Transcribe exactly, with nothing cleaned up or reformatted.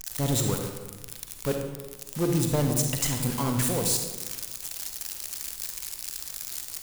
That is what. But would these bandits attack an armed force?